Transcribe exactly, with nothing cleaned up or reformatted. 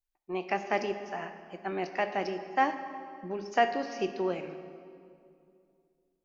nekazaritza eta merkataritza bultzatu zituen.